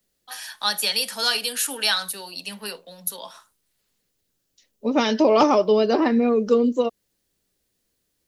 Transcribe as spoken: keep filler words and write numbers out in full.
啊，简历投到一定数量就一定会有工作。我反正投了好多，都还没有工作。